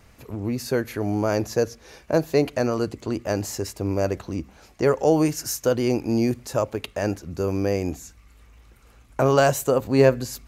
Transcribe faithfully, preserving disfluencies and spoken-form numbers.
research your mindsets and think analytically and systematically. They're always studying new topic and domains. And last up, we have the